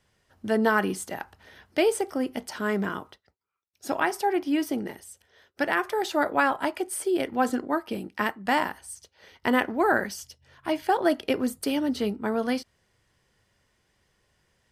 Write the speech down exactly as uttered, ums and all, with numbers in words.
The naughty step, basically a timeout. So I started using this, but after a short while, I could see it wasn't working at best. And at worst, I felt like it was damaging my relationship.